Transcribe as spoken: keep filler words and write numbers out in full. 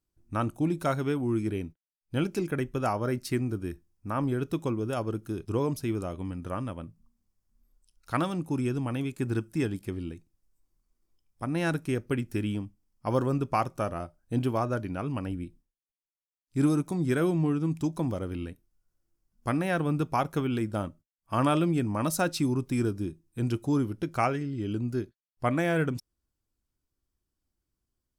நான் கூலிக்காகவே உழுகிறேன். நிலத்தில் கிடைப்பது அவரைச் சேர்ந்தது. நாம் எடுத்துக்கொள்வது அவருக்கு துரோகம் செய்வதாகும் என்றான் அவன். கணவன் கூறியது மனைவிக்கு திருப்தி அளிக்கவில்லை. பண்ணையாருக்கு எப்படி தெரியும்? அவர் வந்து பார்த்தாரா என்று வாதாடினாள் மனைவி. இருவருக்கும் இரவு முழுதும் தூக்கம் வரவில்லை. பண்ணையார் வந்து பார்க்கவில்லைதான், ஆனாலும் என் மனசாட்சி உறுத்துகிறது என்று கூறிவிட்டு காலையில் எழுந்து பண்ணையாரிடம்